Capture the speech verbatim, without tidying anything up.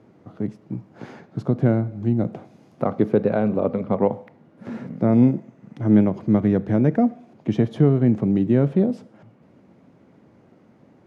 richten. Grüß Gott, Herr Wingert. Danke für die Einladung, hallo. Dann haben wir noch Maria Pernecker, Geschäftsführerin von Media Affairs.